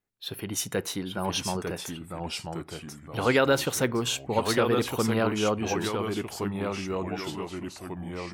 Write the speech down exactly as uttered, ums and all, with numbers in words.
se félicita-t-il d'un hochement de tête. Il regarda sur sa gauche pour observer les premières lueurs du jour.